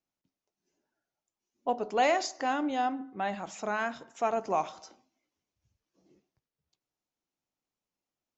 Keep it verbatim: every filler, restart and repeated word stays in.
Op it lêst kaam jaan mei har fraach foar it ljocht.